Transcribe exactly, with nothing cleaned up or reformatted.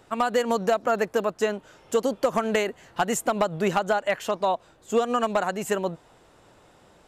আমাদের মধ্যে আপনারা দেখতে পাচ্ছেন চতুর্থ খণ্ডের হাদিস নাম্বার দুই হাজার একশত চুয়ান্ন নম্বর হাদিসের মধ্যে